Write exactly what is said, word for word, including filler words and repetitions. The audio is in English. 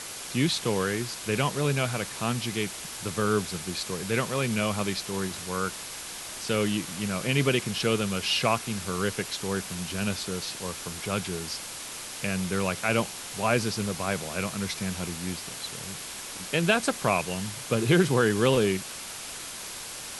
few stories. They don't really know how to conjugate the verbs of these stories. They don't really know how these stories work. So, you you know, anybody can show them a shocking, horrific story from Genesis or from Judges, and they're like, I don't, why is this in the Bible? I don't understand how to use this, right? And that's a problem, but here's where he really